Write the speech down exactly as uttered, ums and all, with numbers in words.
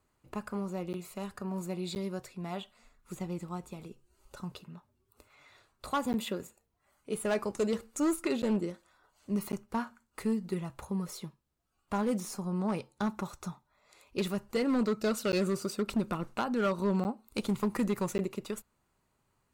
pas comment vous allez le faire, comment vous allez gérer votre image, vous avez le droit d'y aller tranquillement. Troisième chose, et ça va contredire tout ce que je viens de dire, ne faites pas que de la promotion. Parler de son roman est important. Et je vois tellement d'auteurs sur les réseaux sociaux qui ne parlent pas de leur roman et qui ne font que des conseils d'écriture.